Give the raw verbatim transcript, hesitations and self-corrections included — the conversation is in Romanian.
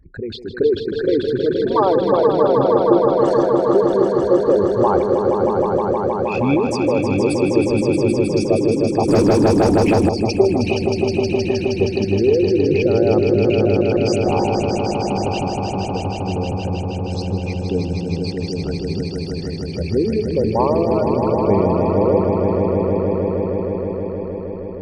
Crește, crește, crește, mare, mare, mare, mare, mare, mare,